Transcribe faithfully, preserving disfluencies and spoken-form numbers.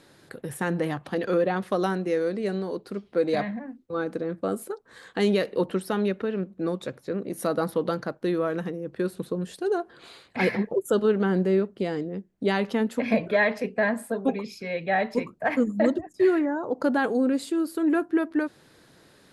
Sen de yap hani öğren falan diye böyle yanına oturup böyle Hı yap hı. vardır en fazla. Hani ya, otursam yaparım ne olacak canım? Sağdan soldan katla yuvarla hani yapıyorsun sonuçta da. Ay ama o sabır bende yok yani. Yerken çok güzel. Gerçekten sabır Çok, işi, çok gerçekten. hızlı bitiyor ya. O kadar uğraşıyorsun löp löp löp.